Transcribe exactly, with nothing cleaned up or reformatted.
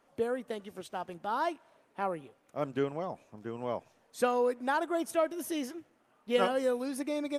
Barry, thank you for stopping by. How are you? I'm doing well. I'm doing well. So not a great start to the season. You know, no. you lose a game against